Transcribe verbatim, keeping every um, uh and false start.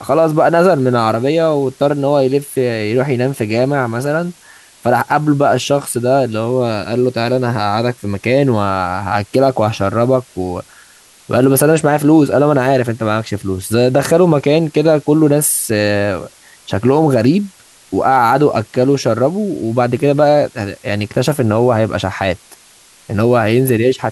خلاص بقى نزل من العربية واضطر ان هو يلف يروح ينام في جامع مثلا. فراح قابله بقى الشخص ده اللي هو قال له تعالى انا هقعدك في مكان وهاكلك وهشربك و... وقال له بس انا مش معايا فلوس. قال له ما انا عارف انت معاكش فلوس. دخلوا مكان كده كله ناس آه، شكلهم غريب، وقعدوا اكلوا شربوا، وبعد كده بقى يعني اكتشف ان هو هيبقى شحات، ان هو هينزل يشحت